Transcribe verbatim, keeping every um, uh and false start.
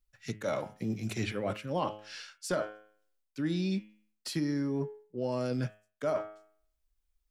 hit go in, in case you're watching along. So three, two, one, go.